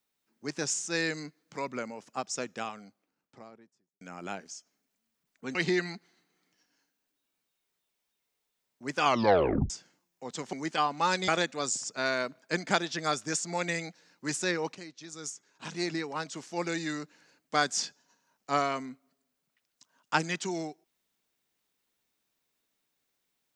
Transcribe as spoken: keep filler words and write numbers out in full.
with the same problem of upside down priorities in our lives. We know him with our Lord, also with our money. Jared was uh, encouraging us this morning. We say, okay, Jesus, I really want to follow you, but um, I need to